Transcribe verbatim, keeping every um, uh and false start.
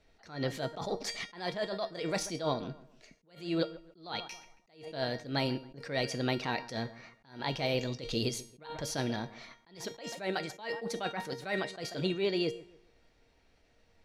kind of uh, bolt, and I'd heard a lot that it rested on whether you like Dave Bird, the main, the creator, the main character, um, aka Little Dicky, his rap persona, and it's based very much, it's autobiographical, it's very much based on, he really is